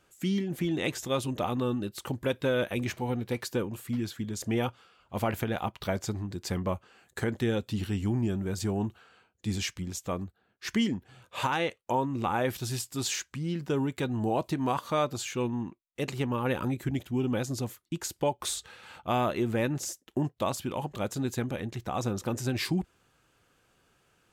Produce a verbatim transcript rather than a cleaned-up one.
vielen, vielen Extras, unter anderem jetzt komplette eingesprochene Texte und vieles, vieles mehr. Auf alle Fälle ab dreizehnten Dezember könnt ihr die Reunion-Version dieses Spiels dann spielen. High on Life, das ist das Spiel der Rick and Morty Macher, das schon etliche Male angekündigt wurde, meistens auf Xbox äh, Events, und das wird auch am dreizehnten Dezember endlich da sein. Das Ganze ist ein Shoot.